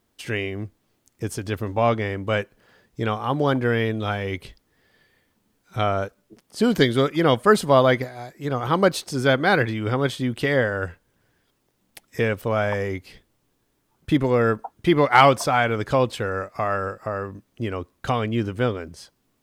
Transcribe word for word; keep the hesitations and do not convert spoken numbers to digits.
stream, it's a different ballgame. But, you know, I'm wondering, like, uh, two things. Well, you know, first of all, like, uh, you know, how much does that matter to you? How much do you care if, like, people are people outside of the culture are are you know calling you the villains?